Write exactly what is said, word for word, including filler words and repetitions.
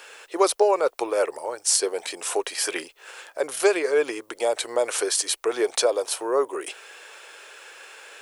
He was born at Palermo in seventeen forty-three and very early began to manifest his brilliant talents for roguery.